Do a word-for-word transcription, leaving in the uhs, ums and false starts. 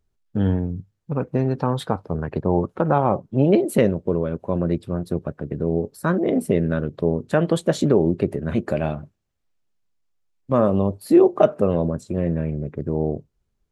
うん。だから全然楽しかったんだけど、ただ、にねん生の頃は横浜で一番強かったけど、さんねん生になると、ちゃんとした指導を受けてないから、まあ、あの、強かったのは間違いないんだけど、